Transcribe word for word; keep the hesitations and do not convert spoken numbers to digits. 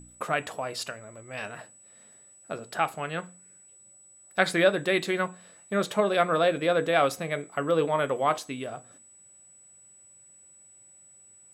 Cried twice during that movie. Man, that was a tough one, you know? Actually, the other day, too, you know, you know, it's totally unrelated. The other day, I was thinking I really wanted to watch the, uh,